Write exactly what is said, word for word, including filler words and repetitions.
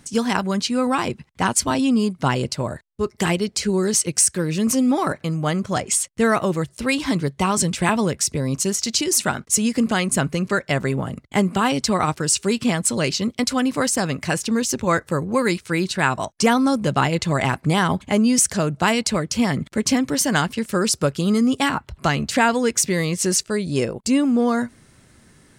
you'll have once you arrive. That's why you need Viator. Book guided tours, excursions, and more in one place. There are over three hundred thousand travel experiences to choose from, so you can find something for everyone. And Viator offers free cancellation and twenty-four seven customer support for worry-free travel. Download the Viator app now and use code Viator ten for ten percent off your first booking in the app. Find travel experiences for you. Do more